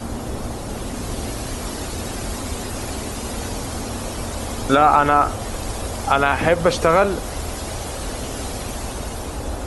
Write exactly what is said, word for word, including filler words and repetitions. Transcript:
لا انا انا احب اشتغل.